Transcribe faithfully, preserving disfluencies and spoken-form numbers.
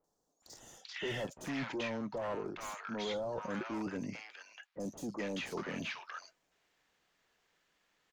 They have two grown daughters, Morel and Avon, and two grandchildren.